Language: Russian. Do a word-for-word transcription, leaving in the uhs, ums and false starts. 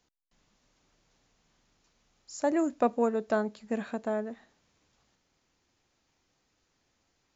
салют по полю танки грохотали